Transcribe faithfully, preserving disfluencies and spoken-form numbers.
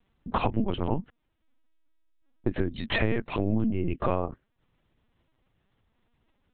가본 거죠. 그래서 이제 제 방문이니까